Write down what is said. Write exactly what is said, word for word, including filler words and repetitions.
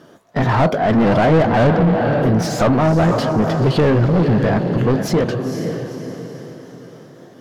Er hat eine Reihe Alben in Zusammenarbeit mit Michael Rosenberg produziert.